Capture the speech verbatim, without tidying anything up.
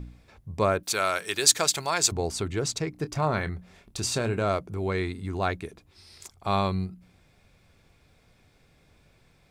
But uh, it is customizable, so just take the time to set it up the way you like it. Um,